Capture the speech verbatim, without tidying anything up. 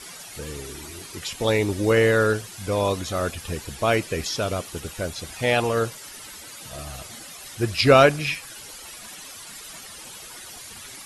They explain where dogs are to take a bite. They set up the defensive handler. Uh, the judge